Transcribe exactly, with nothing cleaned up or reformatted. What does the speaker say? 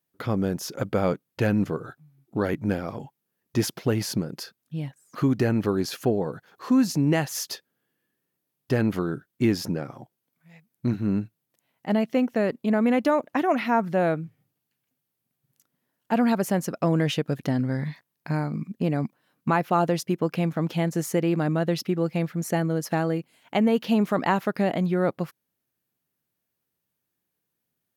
comments about Denver right now, displacement, yes, who Denver is for, whose nest Denver is now. Right. Mm-hmm. And I think that, you know, I mean, I don't, I don't have the, I don't have a sense of ownership of Denver. Um, you know, my father's people came from Kansas City. My mother's people came from San Luis Valley, and they came from Africa and Europe before.